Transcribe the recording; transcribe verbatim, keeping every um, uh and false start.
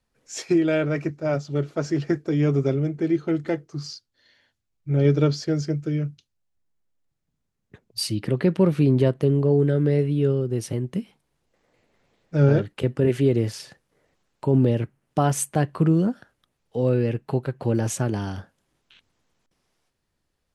Sí, la verdad que está súper fácil esto. Yo totalmente elijo el cactus. No hay otra opción, siento yo. Sí, creo que por fin ya tengo una medio decente. A A ver, ver, ¿qué prefieres? ¿Comer pasta cruda o beber Coca-Cola salada?